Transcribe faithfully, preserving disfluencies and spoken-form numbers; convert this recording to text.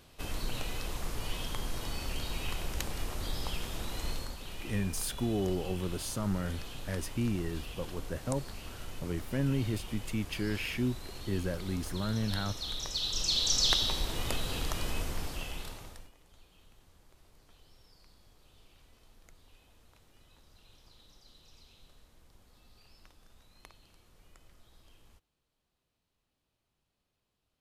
in school over the summer as he is, but with the help of a friendly history teacher, Shoop is at least learning how to...